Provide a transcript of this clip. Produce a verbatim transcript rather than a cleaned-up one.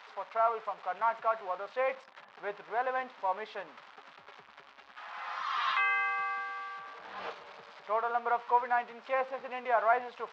for travel from Karnataka to other states with relevant permission. Total number of COVID nineteen cases in India rises to